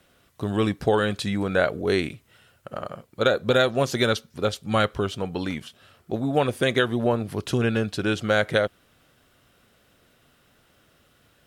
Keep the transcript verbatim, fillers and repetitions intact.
can really pour into you in that way. Uh, but I, but I, once again, that's that's my personal beliefs. But we want to thank everyone for tuning into this Madcast.